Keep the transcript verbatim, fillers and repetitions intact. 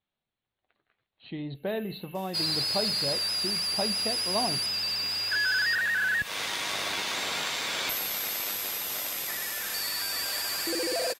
She is barely surviving the paycheck to paycheck life.